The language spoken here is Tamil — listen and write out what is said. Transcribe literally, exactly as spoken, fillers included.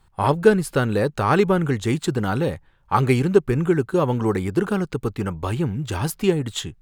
ஆப்கானிஸ்தான்ல தாலிபான்கள் ஜெயிச்சதுனால அங்க இருந்த பெண்களுக்கு அவங்களோட எதிர்காலத்த பத்தின பயம் ஜாஸ்தியாயிடுச்சு.